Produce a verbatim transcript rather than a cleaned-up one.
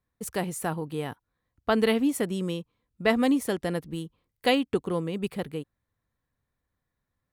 اس کا حصہ ہو گیا پندرہویں صدی میں بہمنی سلطنت بھی کئی ٹکروں میں بکھر گئی۔